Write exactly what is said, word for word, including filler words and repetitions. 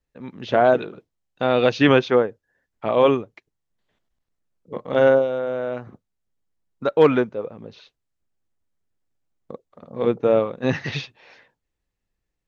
مش عارف. آه غشيمة شوية. هقول لك. آه... لا قول لي انت بقى، ماشي. وانت.